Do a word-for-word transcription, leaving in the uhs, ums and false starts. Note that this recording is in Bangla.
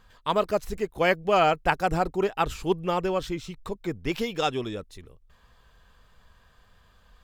আমার কাছ থেকে কয়েকবার টাকা ধার করে আর শোধ না দেওয়া সেই শিক্ষককে দেখেই গা জ্বলে যাচ্ছিল।